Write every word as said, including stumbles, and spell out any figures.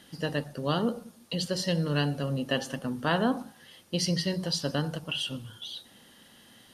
La capacitat actual és de cent noranta unitats d'acampada i cinc-centes setanta persones.